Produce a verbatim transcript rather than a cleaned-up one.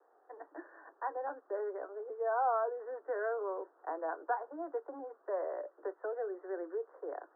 And then I'm saving it. I'm thinking, oh, this is terrible. And um, but here, the thing is, the the soil is really rich here.